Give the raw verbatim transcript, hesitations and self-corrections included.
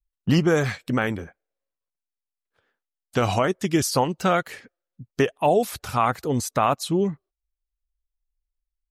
Liebe Gemeinde, der heutige Sonntag beauftragt uns dazu,